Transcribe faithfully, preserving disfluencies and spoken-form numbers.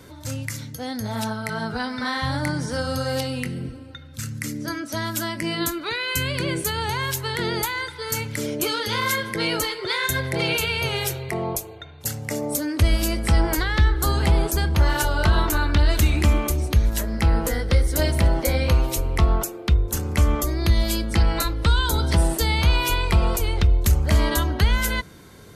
But now we're miles away. Sometimes I can breathe so effortlessly. You left me with nothing. Someday you took my voice, the power of my melodies. I knew that this was the day. And then you took my phone to say that I'm better.